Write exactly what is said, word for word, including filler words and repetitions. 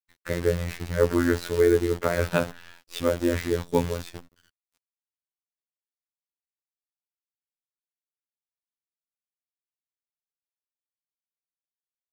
干这件事情，而不是所谓的这个白烂，去把这件事情混过去。